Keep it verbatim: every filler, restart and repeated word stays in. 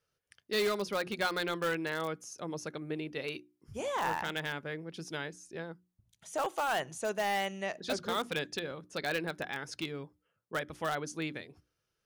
Yeah, you almost were like, he got my number, and now it's almost like a mini date. Yeah. We're kind of having, which is nice. Yeah. So fun. So then... It's just group- confident, too. It's like I didn't have to ask you right before I was leaving.